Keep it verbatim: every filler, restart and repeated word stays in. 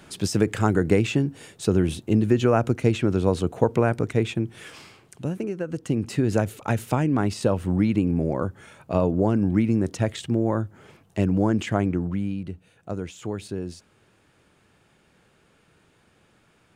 specific congregation. So there's individual application, but there's also corporate application. But I think the other thing, too, is I, I find myself reading more. Uh, one, reading the text more, and one, trying to read other sources.